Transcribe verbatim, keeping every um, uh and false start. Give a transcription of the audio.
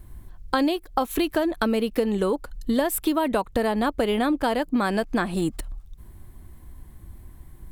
अनेक African American लोक लस किंवा डॉक्टरांना परिणामकारक मानत नाहीत.